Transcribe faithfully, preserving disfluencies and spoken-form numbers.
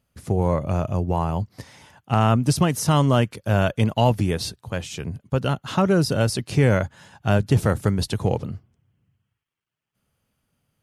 for uh, a while. Um, this might sound like uh, an obvious question, but uh, how does uh, Secure uh, differ from Mister Corbin?